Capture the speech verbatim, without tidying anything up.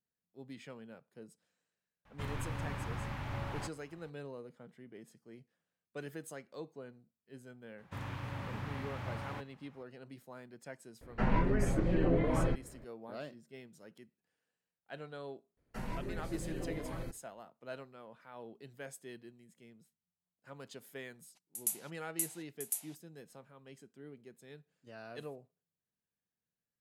will be showing up because, I mean, it's in Texas, which is like in the middle of the country basically. But if it's like Oakland is in there, like New York, like how many people are going to be flying to Texas from those cities to go watch right. these games? Like it, I don't know. I mean, obviously the tickets are going to sell out, but I don't know how invested in these games, how much of fans will be. I mean, obviously if it's Houston that somehow makes it through and gets in, yeah, it'll.